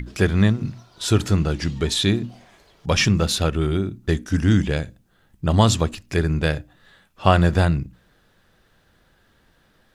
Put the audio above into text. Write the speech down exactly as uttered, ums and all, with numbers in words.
Lerinin sırtında cübbesi, başında sarığı ve gülüyle namaz vakitlerinde haneden